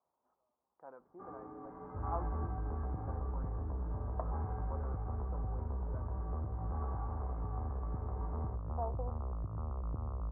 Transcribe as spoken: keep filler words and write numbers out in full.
kind of humanizing, like how you humanize brands, what are some ways that you So I think